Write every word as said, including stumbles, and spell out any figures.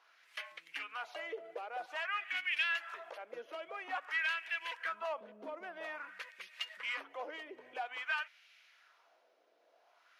Yo nací para ser un caminante, también soy muy aspirante buscando mi porvenir y escogí la vida.